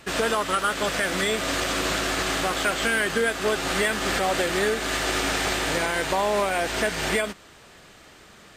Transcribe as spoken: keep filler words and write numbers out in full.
C'est ça, l'entraînement confirmé. On va rechercher un deux à trois dixièmes sur le quart de mille. Il y a un bon euh, sept dixièmes.